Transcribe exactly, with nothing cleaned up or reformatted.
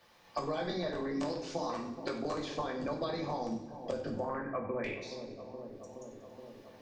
Arriving at a remote farm, the boys find nobody home but the barn ablaze.